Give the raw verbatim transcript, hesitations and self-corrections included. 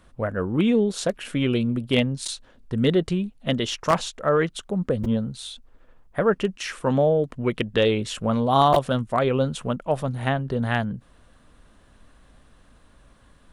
Where the real sex feeling begins, timidity and distrust are its companions. Heritage from old wicked days, when love and violence went often hand in hand.